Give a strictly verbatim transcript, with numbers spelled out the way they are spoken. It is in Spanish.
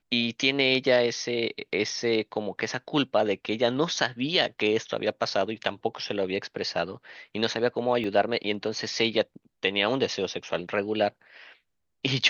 Y tiene ella ese, ese, como que esa culpa de que ella no sabía que esto había pasado y tampoco se lo había expresado y no sabía cómo ayudarme y entonces ella tenía un deseo sexual regular y